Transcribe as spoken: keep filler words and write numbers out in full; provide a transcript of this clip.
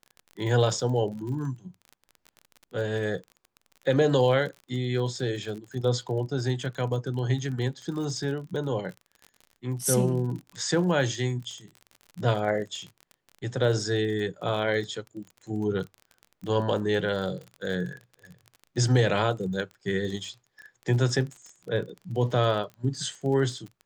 em relação ao mundo é, é menor e, ou seja, no fim das contas, a gente acaba tendo um rendimento financeiro menor. Sim. Então, ser um agente da arte e trazer a arte, a cultura de uma maneira é, esmerada, né? Porque a gente tenta sempre é, botar muito esforço